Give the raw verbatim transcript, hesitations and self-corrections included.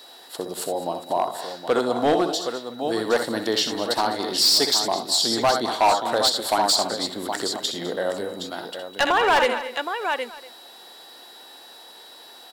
for the four-month mark. But at the moment, the recommendation from Atagi is six months, so you might be hard-pressed to find somebody who would give it to you earlier than that. Am I right in... Am I right in...